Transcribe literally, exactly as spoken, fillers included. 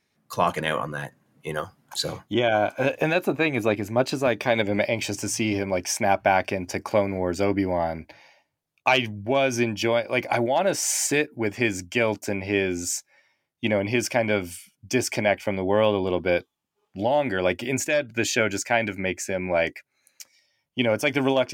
clocking out on that, you know? So yeah, and that's the thing is like, as much as I kind of am anxious to see him like snap back into Clone Wars Obi-Wan, I was enjoying, like, I want to sit with his guilt and his, you know, and his kind of disconnect from the world a little bit longer. Like, instead, the show just kind of makes him like, you know, it's like the reluctant